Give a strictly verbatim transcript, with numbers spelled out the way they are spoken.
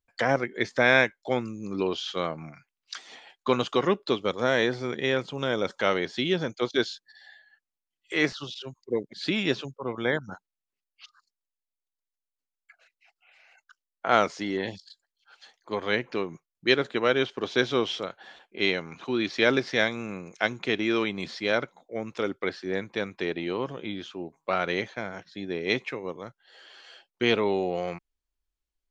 car está con los, am, con los corruptos, ¿verdad? Es ella es una de las cabecillas, entonces eso es un pro sí, es un problema. Así es, correcto. Vieras que varios procesos, ah, em, judiciales se han han querido iniciar contra el presidente anterior y su pareja, así de hecho, ¿verdad? Pero